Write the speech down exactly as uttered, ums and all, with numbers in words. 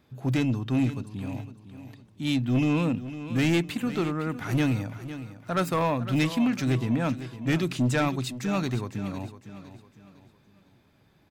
고된 노동이거든요. 이 눈은 뇌의 피로도를 반영해요. 따라서 눈에 힘을 주게 되면 뇌도 긴장하고 집중하게 되거든요.